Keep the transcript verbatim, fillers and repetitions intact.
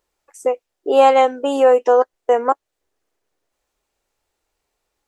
y el envío y todo lo demás.